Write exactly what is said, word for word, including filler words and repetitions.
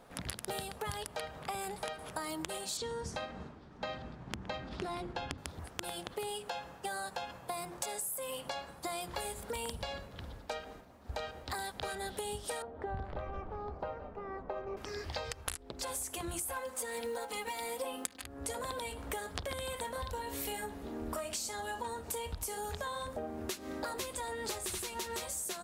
me right and buy me shoes. Let me be your fantasy. Play with me. I wanna be your girl. Just give me some time, I'll be ready. Do my makeup, bathe in my perfume. Quick shower won't take too long. I'll be done, just sing this song.